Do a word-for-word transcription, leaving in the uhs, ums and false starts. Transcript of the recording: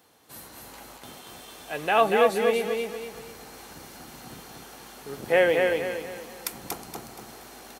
And now and here's, now here's me, me repairing. repairing.